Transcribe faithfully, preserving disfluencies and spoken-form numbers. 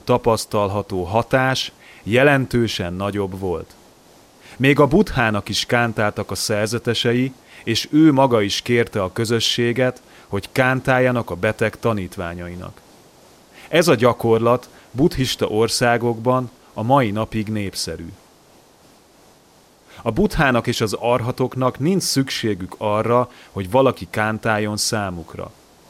tapasztalható hatás jelentősen nagyobb volt. Még a Buddhának is kántáltak a szerzetesei, és ő maga is kérte a közösséget, hogy kántáljanak a beteg tanítványainak. Ez a gyakorlat buddhista országokban a mai napig népszerű. A Buddhának és az arhatoknak nincs szükségük arra, hogy valaki kántáljon számukra.